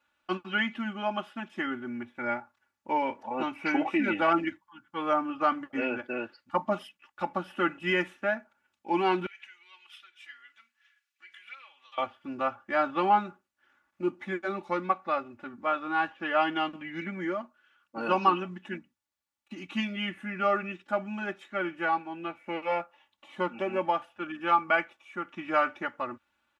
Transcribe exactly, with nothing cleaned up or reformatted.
Android uygulamasına çevirdim mesela. O evet, daha önce konuşmalarımızdan biriydi. Evet, evet. Kapas kapasitör G S'te onu Android uygulamasına çevirdim. Ve güzel oldu aslında. Yani zaman planı koymak lazım tabii. Bazen her şey aynı anda yürümüyor. Evet. Zamanla bütün ikinci, üçüncü, dördüncü kitabımı da çıkaracağım. Ondan sonra tişörtlerle bastıracağım. Belki tişört ticareti yaparım.